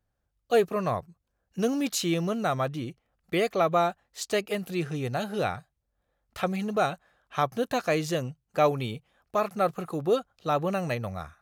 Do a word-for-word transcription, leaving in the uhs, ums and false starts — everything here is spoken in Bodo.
ओइ प्रणब, नों मिथियोमोन नामादि बे क्लाबा स्टेग एन्ट्रि होयो ना होआ? थामहिनबा हाबनो थाखाय जों गावनि पार्टनारफोरखौबो लाबोनांनाय नङा!